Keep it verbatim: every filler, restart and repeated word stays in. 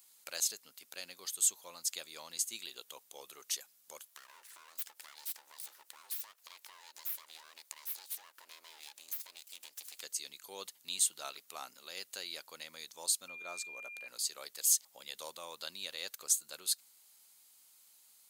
presretnuti pre nego što su holandski avioni stigli do tog područja. Port Identifikacioni kod nisu dali plan leta, iako nemaju dvosmernog razgovora, prenosi Reuters. On je dodao da nije retkost da ruski